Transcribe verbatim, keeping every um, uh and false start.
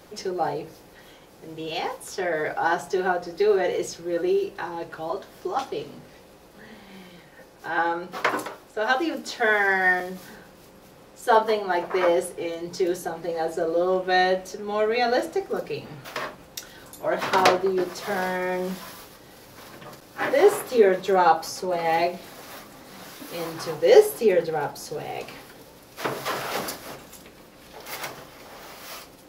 to life? And the answer as to how to do it is really uh, called fluffing. Um, so how do you turn something like this into something that's a little bit more realistic looking? Or how do you turn this teardrop swag into this teardrop swag?